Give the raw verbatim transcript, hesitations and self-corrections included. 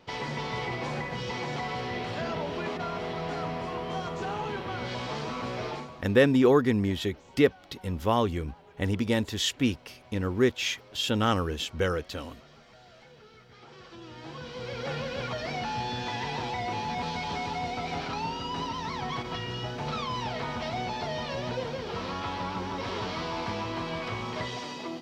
And then the organ music dipped in volume, and he began to speak in a rich, sonorous baritone.